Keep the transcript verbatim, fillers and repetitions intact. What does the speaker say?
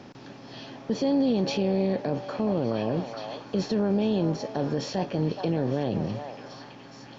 Within the interior of Korolev is the remains of the second inner ring.